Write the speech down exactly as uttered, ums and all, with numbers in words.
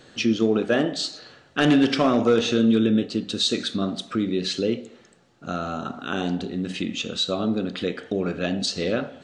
Choose all events, and in the trial version you're limited to six months previously uh, and in the future. So I'm going to click all events here.